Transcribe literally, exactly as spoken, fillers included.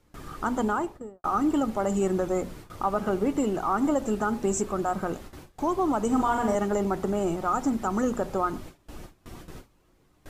அந்த நாய்க்கு ஆங்கிலம் பழகி இருந்தது. அவர்கள் வீட்டில் ஆங்கிலத்தில் தான் பேசிக்கொண்டார்கள். கோபம் அதிகமான நேரங்களில் மட்டுமே ராஜன் தமிழில் கத்துவான்.